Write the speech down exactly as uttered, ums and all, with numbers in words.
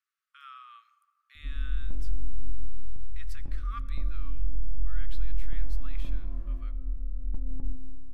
Um, and it's a copy, though, or actually a translation of a